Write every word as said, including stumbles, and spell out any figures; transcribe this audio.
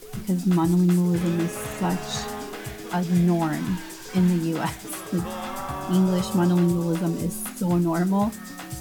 because monolingualism is such a norm in the U S. English monolingualism is so normal